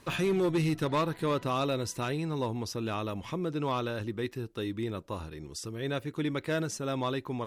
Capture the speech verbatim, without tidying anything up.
رحيم به تبارك وتعالى نستعين. اللهم صل على محمد وعلى أهل بيته الطيبين الطاهرين. مستمعينا في كل مكان، السلام عليكم